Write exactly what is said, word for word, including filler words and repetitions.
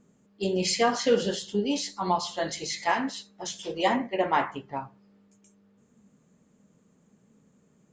Inicià els seus estudis amb els franciscans, estudiant gramàtica.